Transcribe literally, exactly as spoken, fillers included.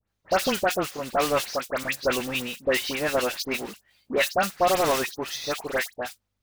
S'ha soltat el frontal dels tancaments d'alumini del xiner de vestíbul i estan fora de la disposició correcta.